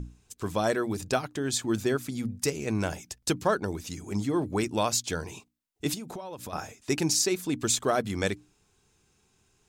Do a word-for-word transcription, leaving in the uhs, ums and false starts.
Provider with doctors who are there for you day and night to partner with you in your weight loss journey. If you qualify, they can safely prescribe you medication.